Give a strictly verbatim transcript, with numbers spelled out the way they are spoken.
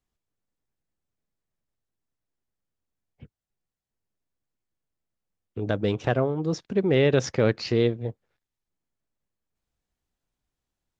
Ainda bem que era um dos primeiros que eu tive.